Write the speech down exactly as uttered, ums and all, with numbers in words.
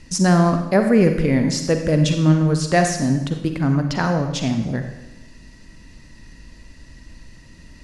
now every appearance that Benjamin was destined to become a tallow chandler.